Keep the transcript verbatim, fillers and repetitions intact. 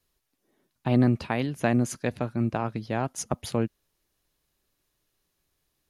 Einen Teil seines Referendariats absolvierte